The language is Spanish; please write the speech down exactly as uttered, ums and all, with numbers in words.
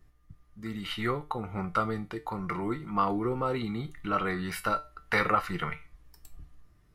Dirigió conjuntamente con Rui Mauro Marini la revista "Terra Firme".